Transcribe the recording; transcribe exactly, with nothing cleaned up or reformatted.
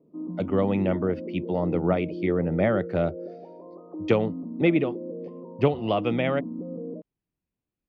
a growing number of people on the right here in America don't, maybe don't, don't love America.